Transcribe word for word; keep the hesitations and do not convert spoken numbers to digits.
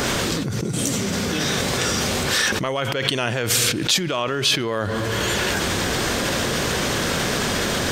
My wife Becky and I have two daughters who are